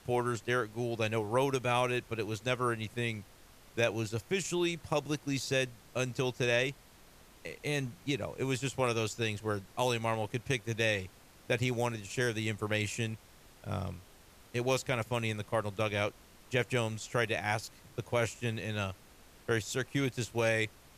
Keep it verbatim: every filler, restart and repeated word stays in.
reporters, Derek Gould, I know, wrote about it, but it was never anything that was officially publicly said until today. And, you know, it was just one of those things where Ollie Marmol could pick the day that he wanted to share the information. Um, it was kind of funny in the Cardinal dugout. Jeff Jones tried to ask the question in a very circuitous way.